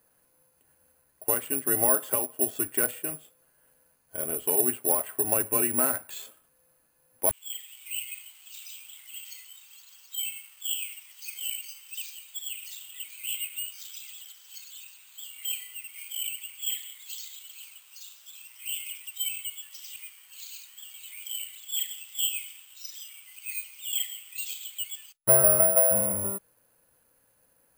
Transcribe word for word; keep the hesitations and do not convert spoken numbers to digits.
Questions, remarks, helpful suggestions, and as always, watch for my buddy Max. Bye.